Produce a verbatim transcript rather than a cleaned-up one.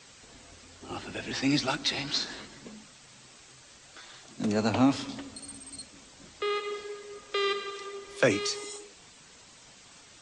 Half of everything is luck, James. And the other half? Fate.